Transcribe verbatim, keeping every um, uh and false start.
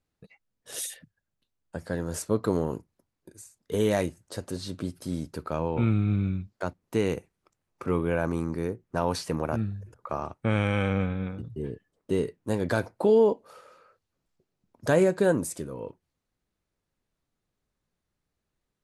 わかります。僕も エーアイ、チャット ジーピーティー とかうをん。使って、プログラミング直してもらったりうん。とかうしてん。て、で、なんか学校、大学なんですけど、